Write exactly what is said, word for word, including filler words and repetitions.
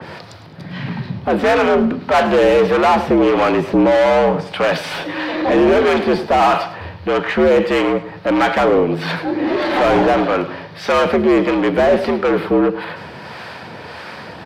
At the end of a bad day, the last thing you want is more stress. And you're not going to start you know, creating uh, macaroons, for example. So I think it can be very simple, full.